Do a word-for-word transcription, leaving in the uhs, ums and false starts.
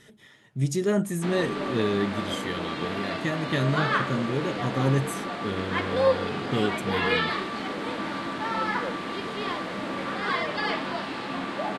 Vigilantizme e, girişiyor abi. Yani kendi kendine hakikaten böyle adalet e, dağıtmaya dönüyor.